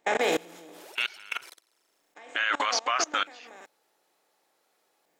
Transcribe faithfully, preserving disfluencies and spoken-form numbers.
Também. Uhum. É, eu gosto bastante.